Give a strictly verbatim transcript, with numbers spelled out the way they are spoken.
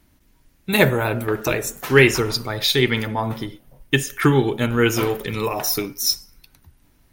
Never advertise razors by shaving a monkey. It's cruel and result in lawsuits.